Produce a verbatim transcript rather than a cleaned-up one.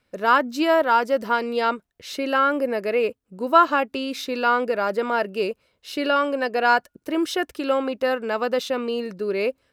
राज्यराजधान्यां शिलाङ्ग् नगरे गुवाहाटी शिलाङ्ग् राजमार्गे शिलाङ्ग् नगरात् त्रिंशत् किलोमीटर् नवदश मील् दूरे